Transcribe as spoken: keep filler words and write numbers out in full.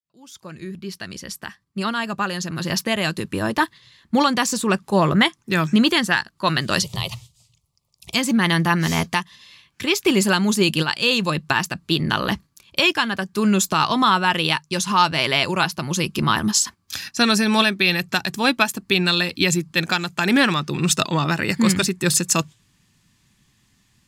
uskon yhdistämisestä, niin on aika paljon semmoisia stereotypioita. Mulla on tässä sulle kolme, Joo. niin miten sä kommentoisit näitä? Ensimmäinen on tämmöinen, että kristillisellä musiikilla ei voi päästä pinnalle. Ei kannata tunnustaa omaa väriä, jos haaveilee urasta musiikkimaailmassa. Sanoisin molempiin, että, että voi päästä pinnalle ja sitten kannattaa nimenomaan tunnustaa omaa väriä, koska mm. sitten jos et sä oot